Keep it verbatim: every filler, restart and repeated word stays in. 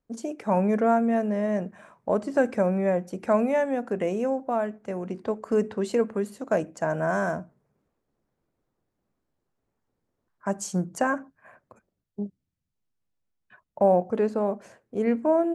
지 경유를 하면은 어디서 경유할지 경유하면 그 레이오버 할 때 우리 또 그 도시를 볼 수가 있잖아. 아, 진짜? 어, 그래서